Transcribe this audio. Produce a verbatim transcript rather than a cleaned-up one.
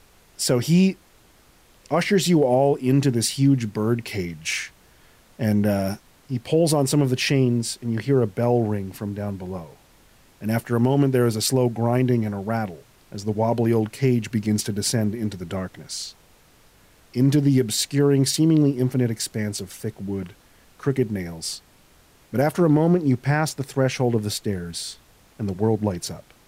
So he ushers you all into this huge bird cage, and uh, he pulls on some of the chains, and you hear a bell ring from down below. And after a moment, there is a slow grinding and a rattle as the wobbly old cage begins to descend into the darkness. Into the obscuring, seemingly infinite expanse of thick wood, crooked nails. But after a moment, you pass the threshold of the stairs, and the world lights up.